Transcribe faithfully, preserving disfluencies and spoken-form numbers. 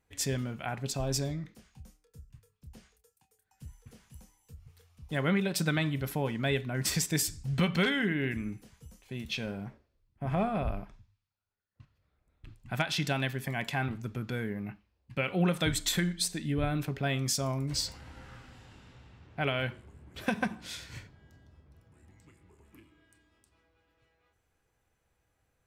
victim of advertising. Yeah, when we looked at the menu before, you may have noticed this baboon feature. Haha. I've actually done everything I can with the baboon. But all of those toots that you earn for playing songs... Hello.